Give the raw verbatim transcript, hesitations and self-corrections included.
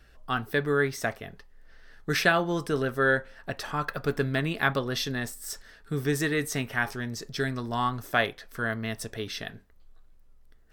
on February second. Rochelle will deliver a talk about the many abolitionists who visited Saint Catharines during the long fight for emancipation.